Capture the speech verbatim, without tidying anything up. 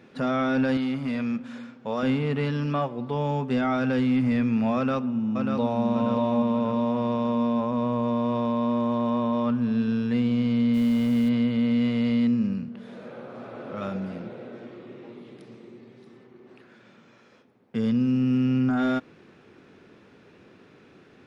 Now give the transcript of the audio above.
عليهم غير المغضوب عليهم ولا الضالين آمين. إنا